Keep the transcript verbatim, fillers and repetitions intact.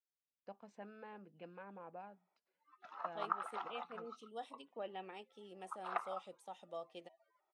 طاقة سامة متجمّعة مع بعض، ف طيب وفي الآخر أنتِ لوحدِك والّا معاكِ مثلًا صاحب، صاحبة كده؟